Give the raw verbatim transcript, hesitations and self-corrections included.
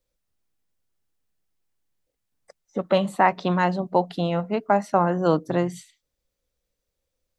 Se eu pensar aqui mais um pouquinho, ver quais são as outras.